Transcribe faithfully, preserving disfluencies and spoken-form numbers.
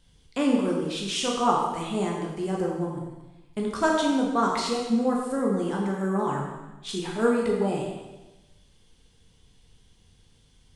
Angrily she shook off the hand of the other woman, and clutching the box yet more firmly under her arm, she hurried away.